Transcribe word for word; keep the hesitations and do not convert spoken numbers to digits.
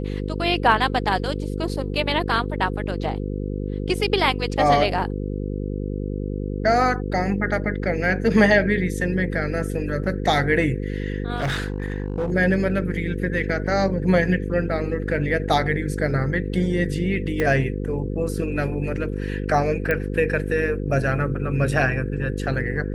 तो कोई एक गाना बता दो जिसको सुन के मेरा काम फटाफट हो जाए, किसी भी लैंग्वेज का आ, चलेगा। का काम फटाफट करना है तो मैं अभी रिसेंट में गाना सुन रहा था, तागड़ी। हाँ। वो मैंने मतलब रील पे देखा था, अब मैंने तुरंत डाउनलोड कर लिया। तागड़ी उसका नाम है, T A G D I. तो वो सुनना, वो मतलब काम वाम करते करते बजाना, मतलब मजा आएगा, तुझे अच्छा लगेगा।